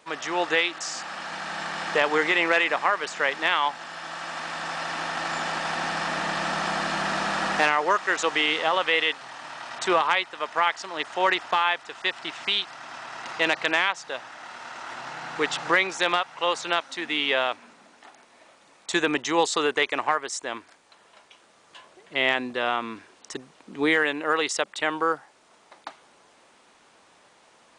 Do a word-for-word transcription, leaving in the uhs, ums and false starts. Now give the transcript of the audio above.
Jewel dates that we're getting ready to harvest right now. And our workers will be elevated to a height of approximately forty-five to fifty feet in a canasta, which brings them up close enough to the uh, to the medjool so that they can harvest them. And um, to, we are in early September,